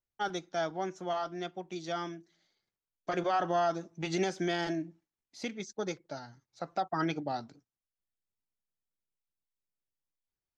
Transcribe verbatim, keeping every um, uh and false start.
दिखता है, वंशवाद, नेपोटिज्म, परिवारवाद, बिजनेसमैन, सिर्फ इसको देखता है सत्ता पाने के बाद।